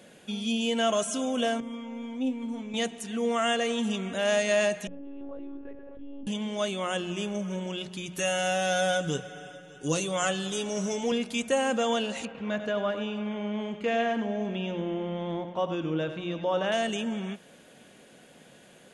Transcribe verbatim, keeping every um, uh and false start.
رسولا منهم يتلو عليهم آياته ويزكيهم ويعلمهم الكتاب ويعلمهم الكتاب والحكمة وإن كانوا من قبل لفي ضلال